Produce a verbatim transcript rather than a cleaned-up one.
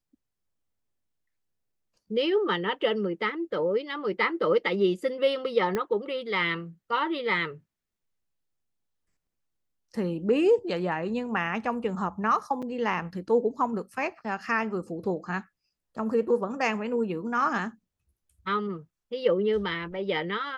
Nếu mà nó trên mười tám tuổi, nó mười tám tuổi, tại vì sinh viên bây giờ nó cũng đi làm, có đi làm. Thì biết vậy vậy nhưng mà trong trường hợp nó không đi làm thì tôi cũng không được phép khai người phụ thuộc hả? Trong khi tôi vẫn đang phải nuôi dưỡng nó hả? Không, ví dụ như mà bây giờ nó